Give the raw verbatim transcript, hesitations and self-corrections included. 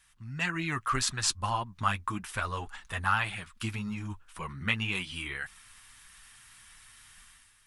Merrier Christmas, Bob, my good fellow, than I have given you for many a year.